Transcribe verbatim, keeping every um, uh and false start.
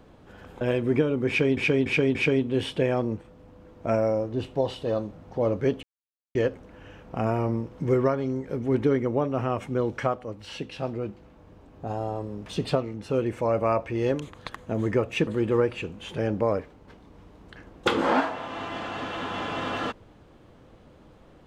And we're going to machine, machine, machine, machine this down, uh, this boss down quite a bit yet. Um, we're running, we're doing a one and a half mil cut on six hundred, um, six hundred thirty-five R P M, and we got chip every direction. Stand by.